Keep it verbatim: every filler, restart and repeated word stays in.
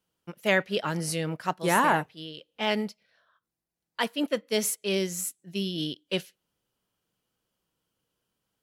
therapy on Zoom, couples Yeah. therapy. And I think that this is the, if